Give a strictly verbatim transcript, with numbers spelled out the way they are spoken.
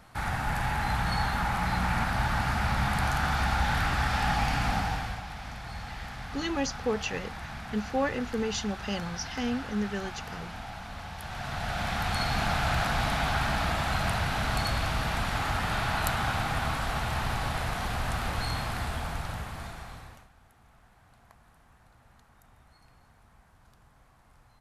Bloomer's portrait and four informational panels hang in the village pub.